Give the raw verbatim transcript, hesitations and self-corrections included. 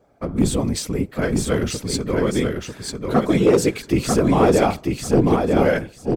vizualnih slika i svega što ti se dogodi, kako jezik tih zemalja, tih zemalja